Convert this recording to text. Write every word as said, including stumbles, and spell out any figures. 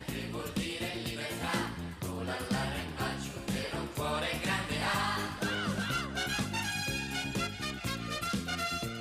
Che vuol dire libertà? Con la lana in braccio per un cuore grande.